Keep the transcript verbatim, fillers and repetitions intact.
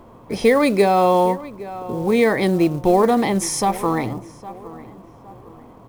Here we go. Here we go. We are in the boredom and suffering.